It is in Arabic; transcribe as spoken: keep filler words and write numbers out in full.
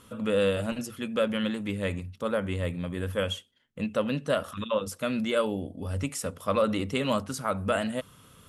بقى- هانز فليك بقى بيعمل ايه؟ بيهاجم، طالع بيهاجم ما بيدافعش. انت طب انت خلاص كام دقيقة و- وهتكسب، خلاص دقيقتين وهتصعد بقى نهائي.